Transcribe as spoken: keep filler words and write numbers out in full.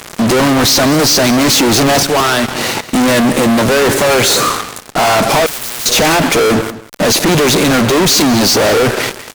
dealing with some of the same issues. And that's why in, in the very first uh, part of this chapter, as Peter's introducing his letter,